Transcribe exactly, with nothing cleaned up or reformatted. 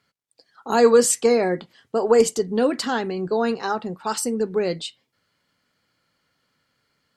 I was scared, but wasted no time in going out and crossing the bridge.